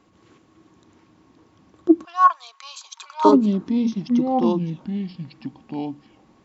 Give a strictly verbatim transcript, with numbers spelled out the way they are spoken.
популярные песни в тик токе